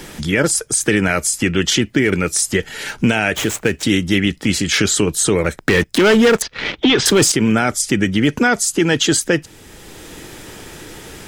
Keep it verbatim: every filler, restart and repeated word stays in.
герц с тринадцати до четырнадцати на частоте девять тысяч шестьсот сорок пять килогерц и с восемнадцати до девятнадцати на частоте